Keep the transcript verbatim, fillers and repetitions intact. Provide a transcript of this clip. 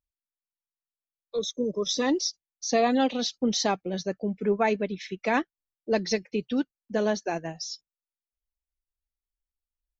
Els concursants seran els responsables de comprovar i verificar l'exactitud de les dades.